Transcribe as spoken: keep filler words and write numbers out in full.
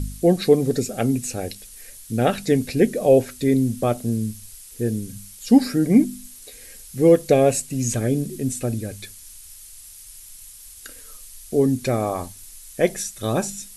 und schon wird es angezeigt. Nach dem Klick auf den Button Hinzufügen wird das Design installiert. Unter Extras